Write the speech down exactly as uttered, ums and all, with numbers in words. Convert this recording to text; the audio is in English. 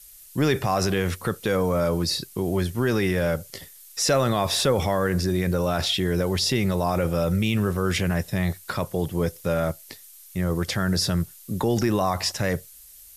really positive. Crypto uh, was was really uh, selling off so hard into the end of last year that we're seeing a lot of uh, mean reversion, I think, coupled with uh, you know return to some Goldilocks type